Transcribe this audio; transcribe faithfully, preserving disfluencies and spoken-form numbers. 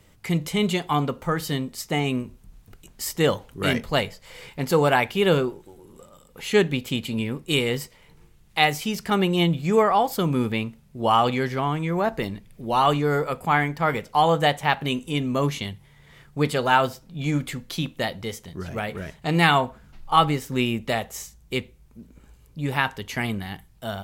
contingent on the person staying still right. in place. And so what Aikido should be teaching you is, as he's coming in, you are also moving while you're drawing your weapon, while you're acquiring targets. All of that's happening in motion, which allows you to keep that distance, right? right? right. And now, obviously, that's it. You have to train that. Uh,